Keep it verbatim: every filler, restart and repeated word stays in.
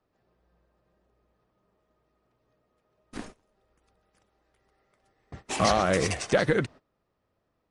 I, Deckard.